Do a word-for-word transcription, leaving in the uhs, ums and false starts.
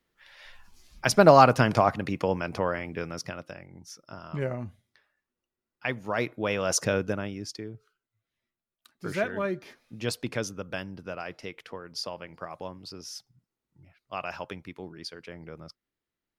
I spend a lot of time talking to people, mentoring, doing those kind of things. Um, yeah. I write way less code than I used to. Is that sure. like just because of the bend that I take towards solving problems is a lot of helping people, researching, doing this.